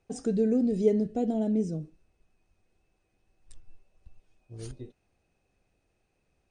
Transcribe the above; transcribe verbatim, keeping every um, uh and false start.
à ce que de l'eau ne vienne pas dans la maison.